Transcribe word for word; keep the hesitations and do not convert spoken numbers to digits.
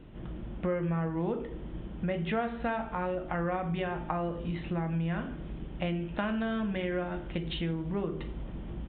Burma Road, Madrasah Al Arabiah Al Islamiyah, and Tanah Merah Kechil Road.